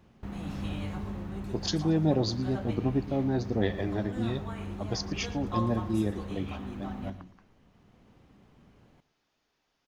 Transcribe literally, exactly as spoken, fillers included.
Potřebujeme rozvíjet obnovitelné zdroje energie a bezpečnou energii rychlejších tempem.